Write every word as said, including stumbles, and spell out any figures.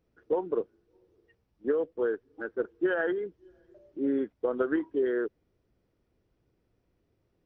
escombros. Yo pues me acerqué ahí y cuando vi que